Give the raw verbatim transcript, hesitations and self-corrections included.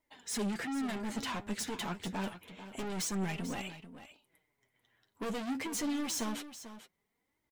so you can remember the topics we talked about and use them right away. Whether you consider yourself